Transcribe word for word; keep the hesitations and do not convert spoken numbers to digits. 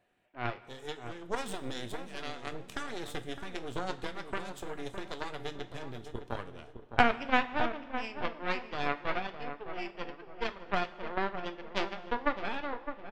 Uh, it, it, it was amazing, and I, I'm curious if you think it was all Democrats, or do you think a lot of independents were part of that? Uh, you know, I haven't seen it right now, but I do believe that it was Democrats or independents.